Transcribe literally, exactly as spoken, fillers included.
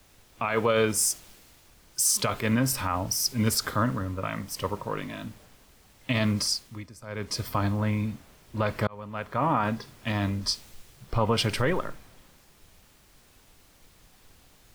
I was stuck in this house, in this current room that I'm still recording in. And we decided to finally let go and let God and publish a trailer.